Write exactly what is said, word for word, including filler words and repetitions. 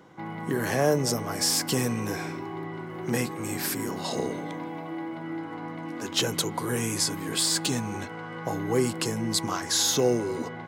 Your hands on my skin make me feel whole. The gentle graze of your skin awakens my soul.